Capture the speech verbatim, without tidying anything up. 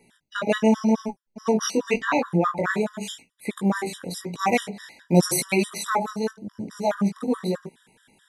Também não, não, não costumo ir à praia, mas fico mais a escutar, mas se aí gostava de usar música hoje.